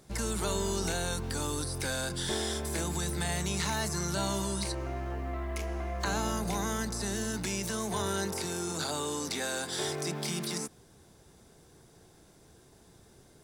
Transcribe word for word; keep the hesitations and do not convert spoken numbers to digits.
A roller coaster filled with many highs and lows. I want to be the one to hold you, to keep you